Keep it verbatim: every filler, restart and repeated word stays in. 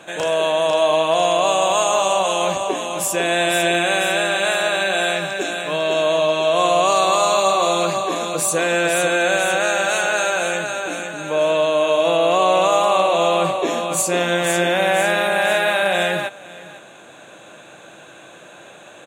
وای حسین وای حسین وای حسین